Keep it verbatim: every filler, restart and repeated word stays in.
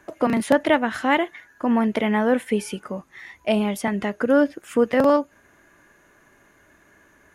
Comenzó a trabajar como entrenador físico en el Santa Cruz Football Club.